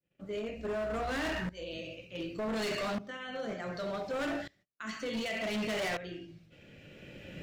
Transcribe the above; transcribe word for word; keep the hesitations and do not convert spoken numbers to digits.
de prórroga del cobro de contado del automotor hasta el día treinta de abril.